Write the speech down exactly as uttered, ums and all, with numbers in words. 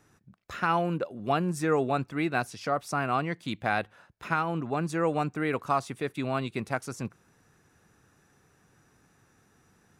pound one zero one three. That's the sharp sign on your keypad. Pound one zero one three. It'll cost you fifty-one. You can text us and